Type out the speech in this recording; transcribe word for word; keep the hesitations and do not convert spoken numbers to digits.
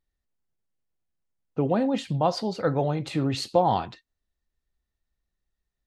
The way in which muscles are going to respond